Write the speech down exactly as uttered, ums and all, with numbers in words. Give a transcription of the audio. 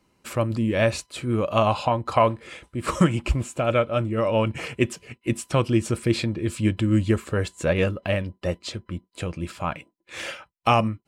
from the U S to uh, Hong Kong before you can start out on your own. It's it's totally sufficient if you do your first sale, and that should be totally fine. Um,